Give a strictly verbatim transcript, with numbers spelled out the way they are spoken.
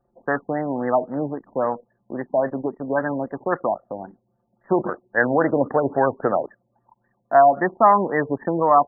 surfing and we like music, so we decided to get together and make a surf rock song. Super. And what are you going to play for us tonight? Uh, this song is a single off